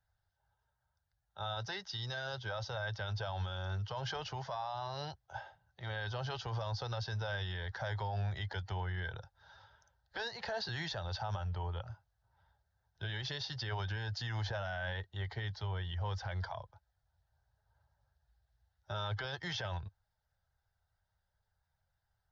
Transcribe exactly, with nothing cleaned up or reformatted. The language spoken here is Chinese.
呃，这一集呢，主要是来讲讲我们装修厨房，因为装修厨房算到现在也开工一个多月了，跟一开始预想的差蛮多的，有一些细节我觉得记录下来也可以作为以后参考。呃，跟预想